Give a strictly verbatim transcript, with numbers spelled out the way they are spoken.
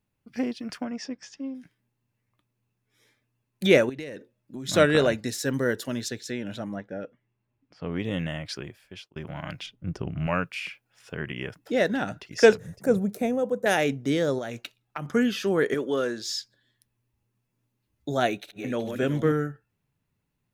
page in twenty sixteen? Yeah, we did. We started okay. it like December of twenty sixteen or something like that. So we didn't actually officially launch until March thirtieth. Yeah, no. Because because we came up with the idea, like, I'm pretty sure it was like November